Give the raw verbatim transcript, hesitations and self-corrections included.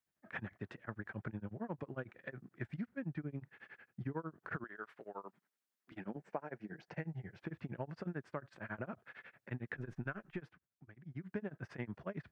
connected to every company in the world, but like if you've been doing your career for, you know, five years, ten years, fifteen, all of a sudden it starts to add up. And because it's not just maybe you've been at the same place,